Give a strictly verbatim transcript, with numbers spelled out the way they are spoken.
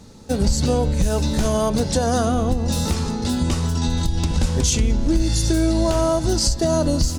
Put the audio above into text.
The smoke helped calm her down, and she reached through all the status